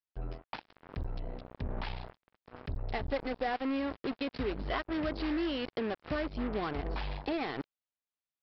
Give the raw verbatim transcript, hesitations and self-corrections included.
At Fitness Avenue, we get you exactly what you need in the price you want it. And